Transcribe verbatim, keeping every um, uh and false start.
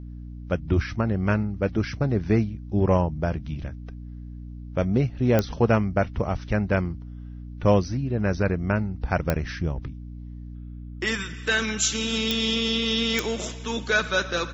و دشمن من و دشمن وی او را برگیرد. و مهری از خودم بر تو افکندم تا زیر نظر من پرورش یابی. اذ تمشی اختک فتق